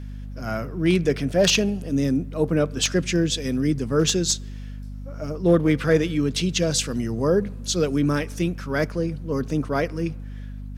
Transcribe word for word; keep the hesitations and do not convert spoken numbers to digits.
uh, read the confession and then open up the scriptures and read the verses. Uh, Lord, we pray that you would teach us from your word so that we might think correctly, Lord, think rightly.